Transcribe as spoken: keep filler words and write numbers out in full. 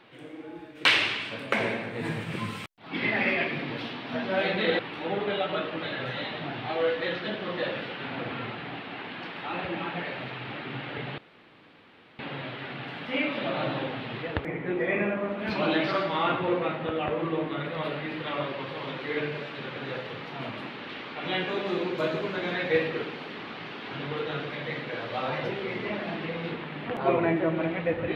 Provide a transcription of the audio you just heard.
మార్పు ప్రాంతాల్లో అడవుల్లో ఉన్నారని వాళ్ళు తీసుకురావడం కోసం వాళ్ళు చేయడానికి చేస్తారు. అట్లాంటి రోజు బతుకుండగానే డెత్ అని కూడా దానికంటే ఇంకా బాగా డెత్